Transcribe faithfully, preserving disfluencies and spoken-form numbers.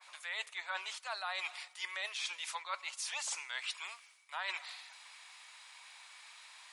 Welt gehören nicht allein die Menschen, die von Gott nichts wissen möchten. Nein,